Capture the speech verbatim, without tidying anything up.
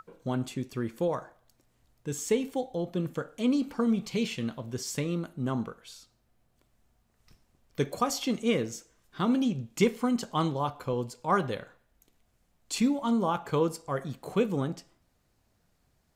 one, two, three, four. The safe will open for any permutation of the same numbers. The question is, how many different unlock codes are there? Two unlock codes are equivalent